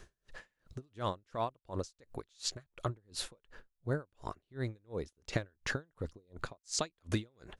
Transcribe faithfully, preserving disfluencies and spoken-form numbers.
Little John trod upon a stick which snapped under his foot, whereupon, hearing the noise, the tanner turned quickly and caught sight of the yeoman.